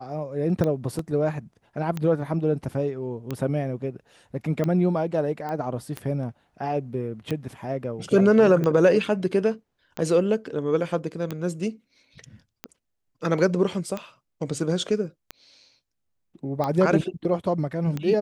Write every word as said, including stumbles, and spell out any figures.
اه يعني انت لو بصيت لواحد، انا عارف دلوقتي الحمد لله انت فايق و- وسامعني وكده، لكن كمان يوم اجي الاقيك قاعد على الرصيف هنا، قاعد ب- بتشد في حاجه المشكله ان وكده انا ممكن. لما بلاقي حد كده، عايز اقول لك لما بلاقي حد كده من الناس دي، انا بجد بروح انصح، ما بسيبهاش كده. وبعديها عارف، بيومين تروح تقعد مكانهم في ديت.